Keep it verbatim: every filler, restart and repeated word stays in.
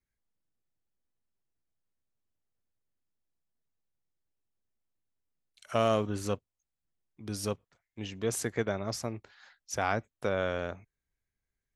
اه بالظبط. بالظبط، مش بس كده، انا اصلا ساعات